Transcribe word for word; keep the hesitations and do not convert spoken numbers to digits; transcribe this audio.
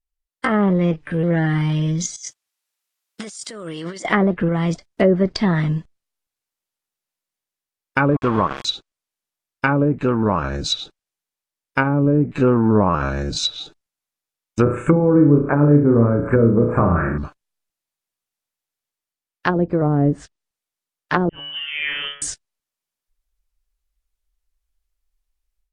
Allegorize. The story was allegorized over time. Allegorize. Allegorize. Allegorize. The story was allegorized over time. Allegorize. Allegorize.